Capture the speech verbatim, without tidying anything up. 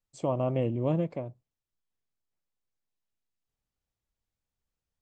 Funcionar melhor, né, cara?